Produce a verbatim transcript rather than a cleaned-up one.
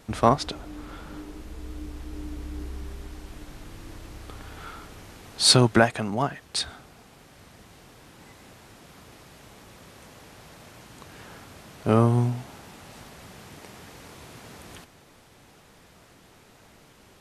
and faster. So black and white. Oh.